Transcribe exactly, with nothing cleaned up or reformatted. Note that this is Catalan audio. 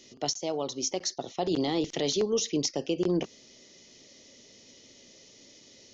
Passeu els bistecs per farina i fregiu-los fins que quedin.